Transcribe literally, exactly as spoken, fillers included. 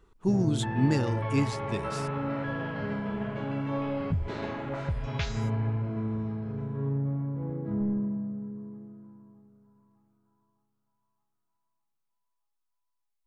Whose mill is this?